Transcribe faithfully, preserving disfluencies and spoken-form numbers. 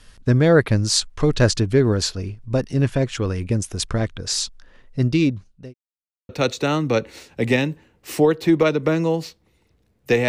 The Americans protested vigorously, but ineffectually against this practice. Indeed, they... a touchdown, but again, four two by the Bengals.